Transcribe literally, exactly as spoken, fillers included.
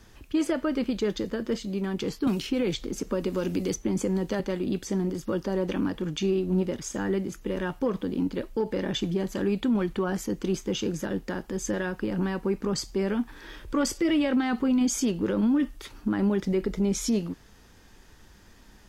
Piesa poate fi cercetată și din acest unghi, firește. Se poate vorbi despre însemnătatea lui Ibsen în dezvoltarea dramaturgiei universale, despre raportul dintre opera și viața lui tumultuoasă, tristă și exaltată, săracă, iar mai apoi prosperă, prosperă, iar mai apoi nesigură, mult mai mult decât nesigură.